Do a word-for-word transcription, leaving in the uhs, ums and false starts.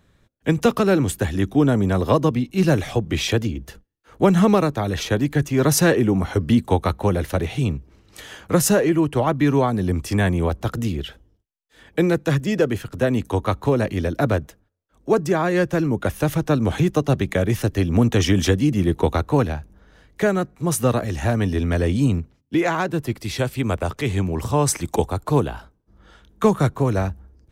انتقل المستهلكون من الغضب إلى الحب الشديد، وانهمرت على الشركة رسائل محبي كوكاكولا الفرحين، رسائل تعبر عن الامتنان والتقدير. إن التهديد بفقدان كوكاكولا إلى الأبد والدعاية المكثفة المحيطة بكارثة المنتج الجديد لكوكاكولا كانت مصدر إلهام للملايين لإعادة اكتشاف مذاقهم الخاص لكوكاكولا. كوكاكولا